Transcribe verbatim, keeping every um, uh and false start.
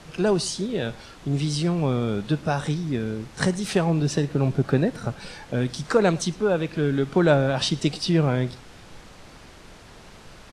Là aussi, euh, une vision euh, de Paris euh, très différente de celle que l'on peut connaître, euh, qui colle un petit peu avec le, le pôle architecture hein,